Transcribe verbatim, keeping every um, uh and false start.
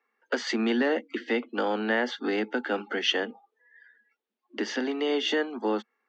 A similar effect known as vapor compression desalination was